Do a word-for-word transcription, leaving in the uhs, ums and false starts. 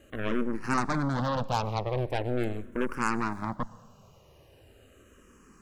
ทางเราก็ยินดีให้บริการนะครับแล้วก็ดีใจที่มีลูกค้ามาครับ